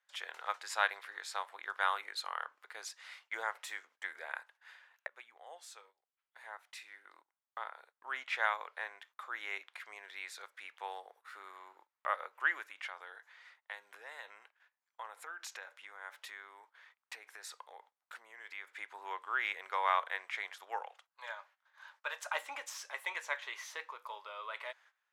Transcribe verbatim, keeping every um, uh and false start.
of deciding for yourself what your values are, because you have to do that. But you also have to uh, reach out and create communities of people who uh, agree with each other. And then, on a third step, you have to take this community of people who agree and go out and change the world. Yeah, but it's. I think it's. I think it's actually cyclical, though. Like I.